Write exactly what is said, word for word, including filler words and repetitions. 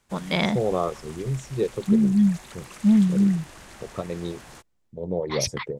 もんね。そうなんですよ。ユーエスジェー 特に、うんうん。うんうん。やっぱりお金に物を言わせて、